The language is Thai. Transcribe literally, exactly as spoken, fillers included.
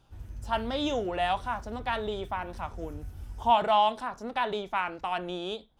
ฉันไม่อยู่แล้วค่ะฉันต้องการรีฟันค่ะคุณขอร้องค่ะฉันต้องการรีฟันตอนนี้